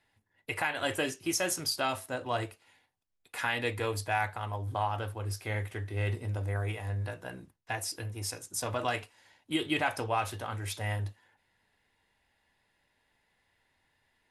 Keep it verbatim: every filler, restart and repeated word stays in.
It kind of like there's- he says some stuff that like kind of goes back on a lot of what his character did in the very end, and then that's and he says so. But like you, you'd have to watch it to understand.